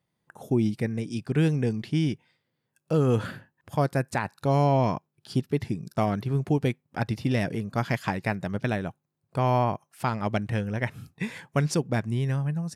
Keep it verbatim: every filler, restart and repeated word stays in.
คุยกันในอีกเรื่องนึงที่เออพอจะจัดก็คิดไปถึงตอนที่เพิ่งพูดไปอาทิตย์ที่แล้วเองก็คล้ายๆกันแต่ไม่เป็นไรหรอกก็ฟังเอาบันเทิงแล้วกันวันศุกร์แบบนี้เนาะไม่ต้อง